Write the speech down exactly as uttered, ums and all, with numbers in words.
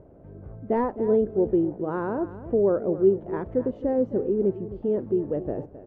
That link will be live for a week after the show, so even if you can't be with us